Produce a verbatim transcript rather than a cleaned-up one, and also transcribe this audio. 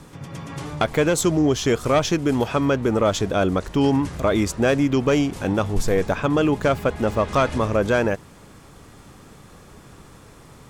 أكد سمو الشيخ راشد بن محمد بن راشد آل مكتوم رئيس نادي دبي أنه سيتحمل كافة نفقات مهرجان